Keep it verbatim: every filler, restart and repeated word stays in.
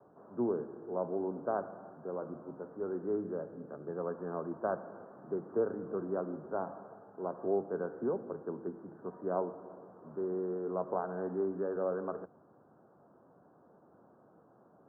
Dues, la voluntat de la Diputació de Lleida i també de la Generalitat de territorialitzar la cooperació, perquè el teixit social de la Plana de Lleida i de la demarcació